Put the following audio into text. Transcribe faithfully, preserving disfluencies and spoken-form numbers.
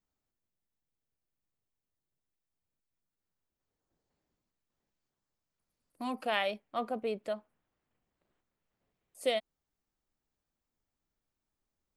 Ok, ho capito. Sì.